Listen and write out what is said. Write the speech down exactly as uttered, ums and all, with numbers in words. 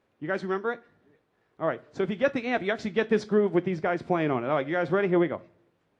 You guys remember it? All right, so if you get the amp, you actually get this groove with these guys playing on it. All right, you guys ready? Here we go.